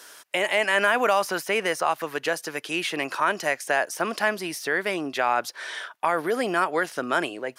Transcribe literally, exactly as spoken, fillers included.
And, and and I would also say this off of a justification and context that sometimes these surveying jobs are really not worth the money. Like